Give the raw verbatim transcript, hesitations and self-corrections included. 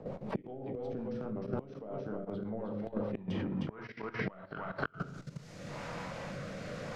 The old Western term of bushwhacker was more and more into bush bushwhacker.